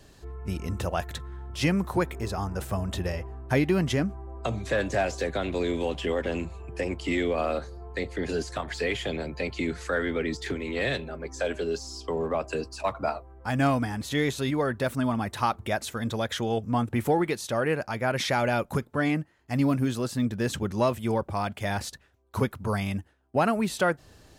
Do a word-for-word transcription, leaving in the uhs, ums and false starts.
the intellect. Jim Quick is on the phone today. How you doing, Jim? I'm fantastic. Unbelievable, Jordan. Thank you. Uh, thank you for this conversation, and thank you for everybody who's tuning in. I'm excited for this, what we're about to talk about. I know, man. Seriously, you are definitely one of my top gets for Intellectual Month. Before we get started, I got to shout out QuickBrain. Anyone who's listening to this would love your podcast, QuickBrain. Why don't we start